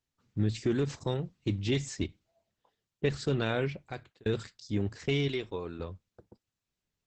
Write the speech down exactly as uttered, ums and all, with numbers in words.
Monsieur Lefranc et Jessé. Personnages, acteurs qui ont créé les rôles.